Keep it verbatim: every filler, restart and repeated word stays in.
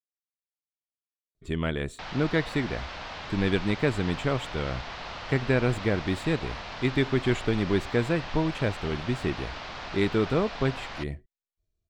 молясь, ну как всегда. Ты наверняка замечал, что когда разгар беседы, и ты хочешь что-нибудь сказать, поучаствовать в беседе, и тут опачки.